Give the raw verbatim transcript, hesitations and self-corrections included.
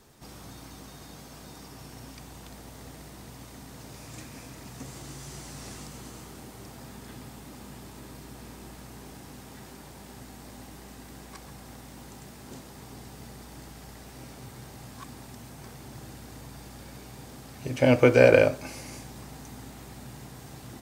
Keep trying to put that out.